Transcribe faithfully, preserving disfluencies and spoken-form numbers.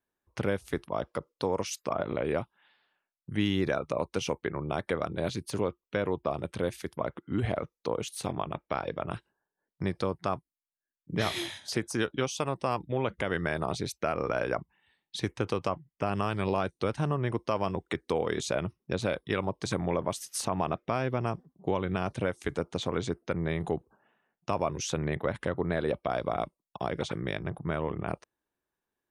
treffit vaikka torstaille ja viideltä olette sopinut näkevänne ja sitten sulle perutaan ne treffit vaikka yhdeltätoista samana päivänä. Niin tota, ja sitten jos sanotaan, mulle kävi meinaan siis tälleen ja sitten tota, tämä nainen laittoi, että hän on niinku tavannutkin toisen ja se ilmoitti sen mulle vasta samana päivänä, kun oli nämä treffit, että se oli sitten niinku tavannut sen niinku ehkä joku neljä päivää aikaisemmin ennen kuin meillä oli nämä